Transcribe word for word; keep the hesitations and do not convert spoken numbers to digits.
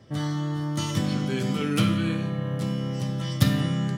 Je vais me lever